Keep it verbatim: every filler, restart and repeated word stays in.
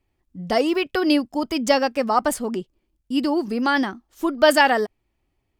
ದಯ್ವಿಟ್ಟು ನೀವ್ ಕೂತಿದ್ ಜಾಗಕ್ಕೆ ವಾಪಸ್ ಹೋಗಿ. ಇದು ವಿಮಾನ, ಫುಡ್ ಬಜಾರ್ ಅಲ್ಲ!